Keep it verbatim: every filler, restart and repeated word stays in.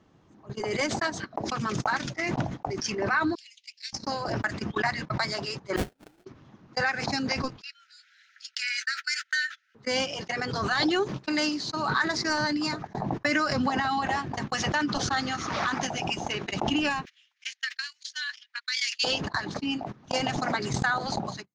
lideresas forman parte de Chile Vamos, en este caso en particular el Papaya Gate de la, de la región de Coquimbo, y que da cuenta del tremendo daño que le hizo a la ciudadanía, pero en buena hora, después de tantos años, antes de que se prescriba esta causa, el Papaya Gate al fin tiene formalizados o se